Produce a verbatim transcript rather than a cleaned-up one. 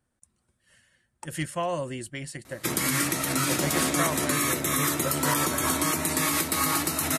If you follow these basic techniques, the biggest problem is that